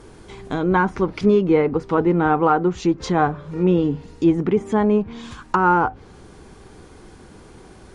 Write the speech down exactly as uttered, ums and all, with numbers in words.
naslov knjige gospodina Vladušića Mi izbrisani, a